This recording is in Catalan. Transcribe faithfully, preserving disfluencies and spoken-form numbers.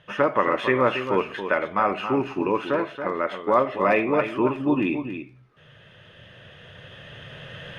per les seves fonts termals sulfuroses en les quals l'aigua surt bullint.